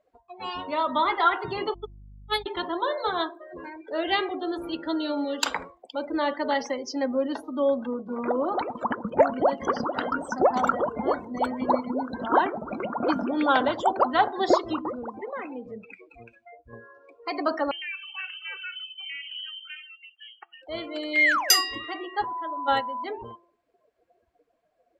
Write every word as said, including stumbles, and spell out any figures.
Evet. Ya Bade artık evde yıka, tamam mı? Öğren burada nasıl yıkanıyormuş. Bakın arkadaşlar, içine böyle su doldurduk. Burada kaşıklarımız, çatallarımız, meyvelerimiz var. Biz bunlarla çok güzel bulaşık yıkıyoruz, değil mi anneciğim? Hadi bakalım. Evet. Hadi yıka bakalım Badeciğim.